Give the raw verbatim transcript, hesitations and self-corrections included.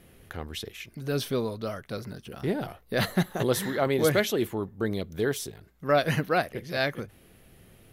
conversation. It does feel a little dark, doesn't it, John? Yeah. Yeah. Unless we, I mean, especially if we're bringing up their sin. Right, right, exactly.